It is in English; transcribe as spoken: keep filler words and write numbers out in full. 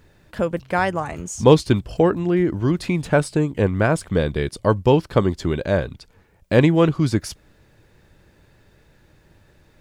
COVID guidelines. Most importantly, routine testing and mask mandates are both coming to an end. Anyone who's experienced